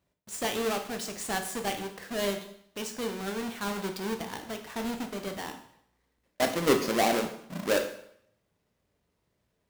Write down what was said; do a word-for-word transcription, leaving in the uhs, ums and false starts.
set you up for success so that you could basically learn how to do that? Like, how do you think they did that? I think it's a lot of what